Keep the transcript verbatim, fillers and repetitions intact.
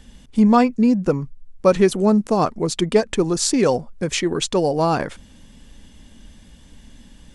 He might need them, but his one thought was to get to Lucille if she were still alive.